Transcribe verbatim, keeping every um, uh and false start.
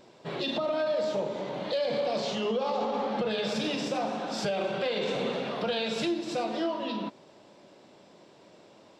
Y para eso, esta ciudad precisa certeza, precisa de un